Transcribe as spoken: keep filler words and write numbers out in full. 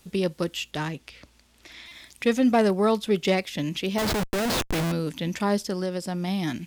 be a butch dyke. Driven by the world's rejection, she has her breast removed and tries to live as a man.